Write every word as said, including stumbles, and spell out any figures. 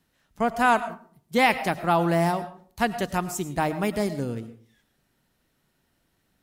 เพราะถ้าแยกจากเราแล้วท่านจะทำสิ่งใดไม่ได้เลย